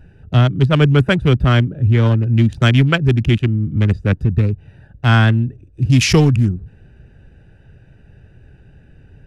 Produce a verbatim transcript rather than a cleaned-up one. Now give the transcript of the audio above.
Uh, Mister Ahmed, thanks for your time here on News nine. You met the Education Minister today, and he showed you